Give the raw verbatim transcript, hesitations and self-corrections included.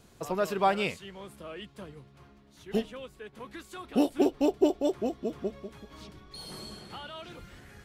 存在する場合に、おおおおおおおおおお